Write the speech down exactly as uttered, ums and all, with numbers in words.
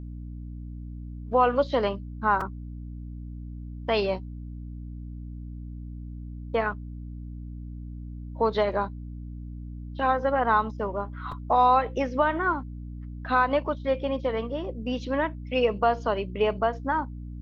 Volvo चलेंगे, हाँ। सही है। क्या हो जाएगा? चार सब आराम से होगा। और इस बार ना खाने कुछ लेके नहीं चलेंगे बीच में ना, ट्रे बस सॉरी बस ना